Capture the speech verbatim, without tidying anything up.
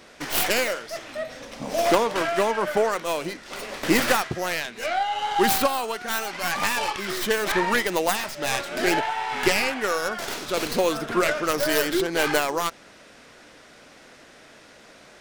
He cares. Going for, going for four M O. He, he's got plans. We saw what kind of uh, havoc these chairs could wreak in the last match between Ganger, which I've been told is the correct pronunciation, and uh, Ron.